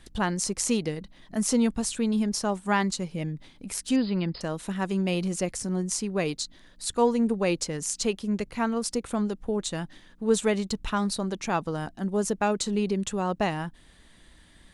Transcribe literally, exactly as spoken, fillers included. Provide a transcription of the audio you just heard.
plan succeeded, and Signor Pastrini himself ran to him, excusing himself for having made His Excellency wait, scolding the waiters, taking the candlestick from the porter, who was ready to pounce on the traveller, and was about to lead him to Albert.